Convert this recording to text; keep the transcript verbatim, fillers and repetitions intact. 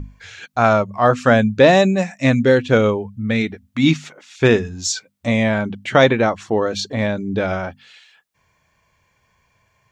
Uh, our friend Ben Anberto made beef fizz and tried it out for us. And uh,